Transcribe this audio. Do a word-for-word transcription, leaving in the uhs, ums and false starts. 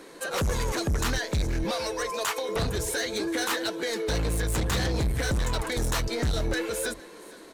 I really come for nothing. Mama raised no fool, I'm just saying, cousin. I've been thugging since a youngin', cousin. I've been stacking hella paper since